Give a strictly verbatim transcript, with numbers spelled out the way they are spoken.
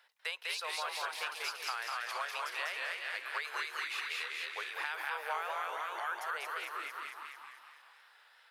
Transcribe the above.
Thank you so much for taking the time to join me today. I greatly appreciate it. What you have for a while, art today for you.